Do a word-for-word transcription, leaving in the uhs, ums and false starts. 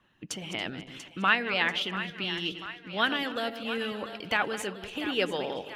to him, my reaction would be, one, I love you. That was a pitiable